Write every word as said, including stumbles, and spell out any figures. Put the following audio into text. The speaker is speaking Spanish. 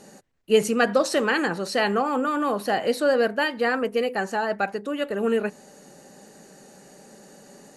Y encima dos semanas, o sea, no, no, no, o sea, eso de verdad ya me tiene cansada de parte tuya, que eres una irresponsable.